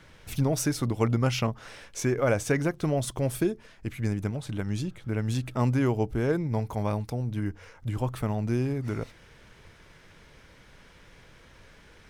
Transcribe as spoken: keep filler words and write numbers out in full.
financer ce drôle de machin. C'est, voilà, c'est exactement ce qu'on fait. Et puis, bien évidemment, c'est de la musique, de la musique indé européenne. Donc, on va entendre du, du rock finlandais, de la...